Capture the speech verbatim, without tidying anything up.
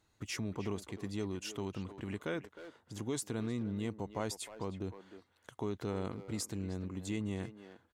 почему подростки это делают, что в этом их привлекает. С другой стороны, не попасть под какое-то пристальное наблюдение